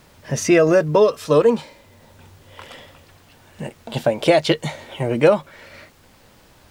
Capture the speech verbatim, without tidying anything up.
I see a lead bullet floating. If I can catch it. Here we go.